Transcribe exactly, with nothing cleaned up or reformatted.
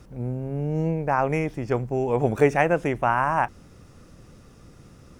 อืมดาวนี่สีชมพูเออผมเคยใช้แต่สีฟ้า